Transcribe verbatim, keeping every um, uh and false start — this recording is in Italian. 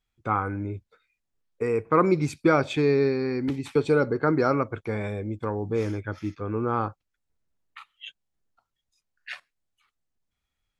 anni. Eh, però mi dispiace, mi dispiacerebbe cambiarla perché mi trovo bene, capito? Non ha...